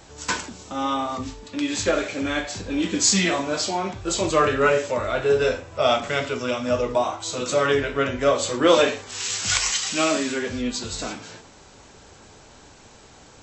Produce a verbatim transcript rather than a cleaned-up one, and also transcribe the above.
Um, and you just got to connect, and you can see on this one, this one's already ready for it. I did it uh, preemptively on the other box, so it's already ready to go. So really, none of these are getting used this time.